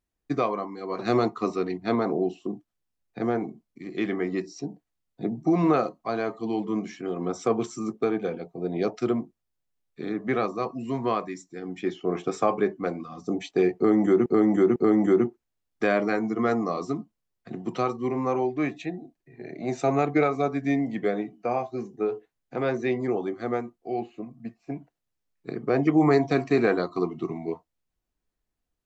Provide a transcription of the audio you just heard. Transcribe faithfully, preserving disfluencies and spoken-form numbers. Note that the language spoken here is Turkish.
davranmaya var. Hemen kazanayım, hemen olsun, hemen elime geçsin. E, Bununla alakalı olduğunu düşünüyorum. Ben sabırsızlıklarıyla alakalı. Yani yatırım e, biraz daha uzun vade isteyen bir şey sonuçta. Sabretmen lazım. İşte öngörüp, öngörüp, öngörüp değerlendirmen lazım. Hani bu tarz durumlar olduğu için e, insanlar biraz daha dediğin gibi hani daha hızlı, hemen zengin olayım, hemen olsun, bitsin. E, bence bu mentaliteyle alakalı bir durum bu.